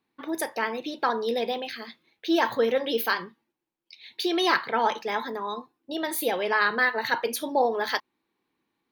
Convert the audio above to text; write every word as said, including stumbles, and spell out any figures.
ผู้จัดการให้พี่ตอนนี้เลยได้ไหมคะพี่อยากคุยเรื่องรีฟันพี่ไม่อยากรออีกแล้วค่ะน้องนี่มันเสียเวลามากแล้วค่ะเป็นชั่วโมงแล้วค่ะ